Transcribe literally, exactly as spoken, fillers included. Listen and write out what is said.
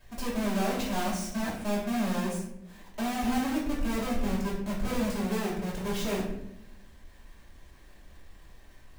I've taken a large house, not far from yours, and I have had it prepared and painted and put into really comfortable shape.